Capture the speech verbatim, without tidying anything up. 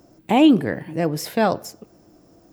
anger that was felt